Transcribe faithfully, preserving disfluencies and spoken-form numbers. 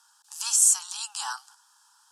Visserligen.